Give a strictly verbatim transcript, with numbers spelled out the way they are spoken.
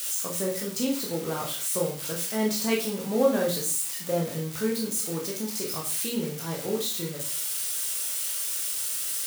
Observe continued loud Thornforth, and taking more notice than in prudence or dignity of feeling I ought to have